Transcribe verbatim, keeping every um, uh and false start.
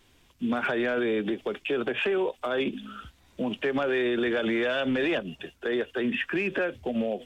más allá de, de cualquier deseo, hay un tema de legalidad mediante. Ella está inscrita como